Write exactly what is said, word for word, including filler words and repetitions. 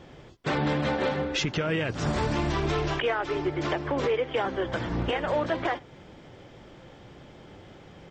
Şikayət. Qiyabi idi bizdə, pul verib yazırdıq. Yəni orada təs